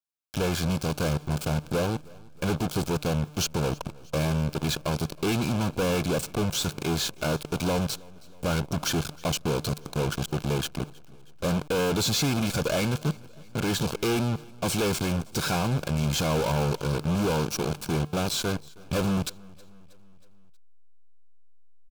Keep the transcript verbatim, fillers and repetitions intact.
lezen niet altijd, maar vaak wel. En het boek dat wordt dan besproken. En er is altijd één iemand bij die afkomstig is uit het land waar het boek zich afspeelt, dat gekozen is door de leesclub. En uh, dat is een serie die gaat eindigen. Er is nog één aflevering te gaan en die zou al uh, nu al zo ongeveer plaats uh, hebben moeten